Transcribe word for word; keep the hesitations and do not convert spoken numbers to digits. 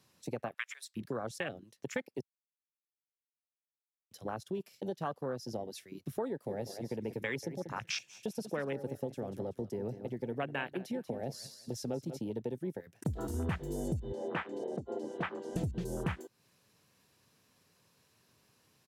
to get that retro speed garage sound. The trick is to last week, and the tile chorus is always free. Before your chorus, you're going to make a very simple patch. Just a square wave with a filter envelope will do, and you're going to run that into your chorus with some O T T and a bit of reverb.